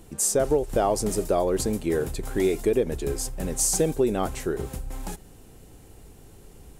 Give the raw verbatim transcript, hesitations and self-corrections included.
It's several thousands of dollars in gear to create good images, and it's simply not true.